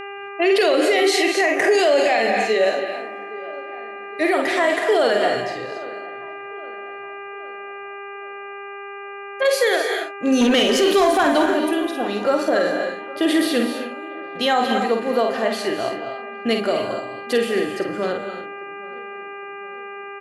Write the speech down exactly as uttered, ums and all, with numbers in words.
有种现实开课的感觉，有种开课的感觉。但是你每次做饭都会遵从一个很就是循一定要从这个步骤开始的那个，就是怎么说呢，